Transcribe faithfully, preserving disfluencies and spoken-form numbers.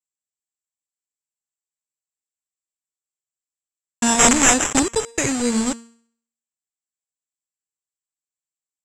I have